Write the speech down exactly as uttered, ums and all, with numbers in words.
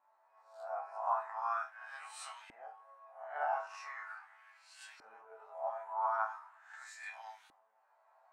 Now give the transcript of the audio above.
Line wire here, around the tube, see a little bit of the line wire, twist it on.